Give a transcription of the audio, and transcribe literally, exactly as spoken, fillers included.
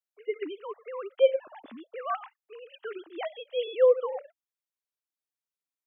設備とっておいて、君では、一人に痩せていようと。